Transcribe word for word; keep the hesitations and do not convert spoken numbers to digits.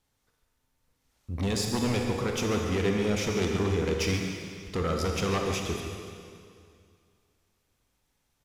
Dnes budeme pokračovať v Jeremiášovej druhej reči, ktorá začala ešte